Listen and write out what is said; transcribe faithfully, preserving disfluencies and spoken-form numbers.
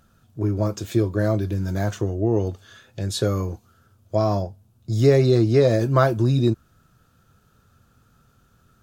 We want to feel grounded in the natural world. And so while, yeah, yeah, yeah, it might bleed in